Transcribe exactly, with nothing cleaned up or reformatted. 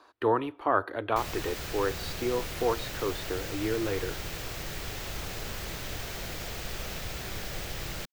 Dorney Park adopted it for its Steel Force coaster a year later.